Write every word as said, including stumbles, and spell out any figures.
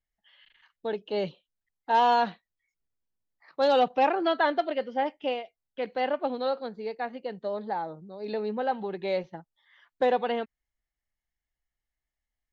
Porque, ah, bueno, los perros no tanto, porque tú sabes que, que el perro pues uno lo consigue casi que en todos lados, ¿no? Y lo mismo la hamburguesa. Pero, por ejemplo,